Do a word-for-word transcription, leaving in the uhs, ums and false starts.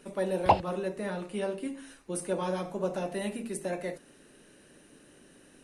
तो पहले रंग भर लेते हैं हल्की हल्की, उसके बाद आपको बताते हैं कि किस तरह के